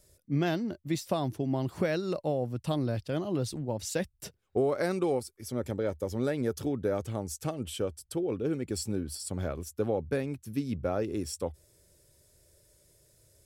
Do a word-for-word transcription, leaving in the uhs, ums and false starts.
Men visst fan får man skäll av tandläkaren alldeles oavsett. Och ändå, som jag kan berätta, som länge trodde att hans tandkött tålde hur mycket snus som helst. Det var Bengt Wiberg i Stockholm.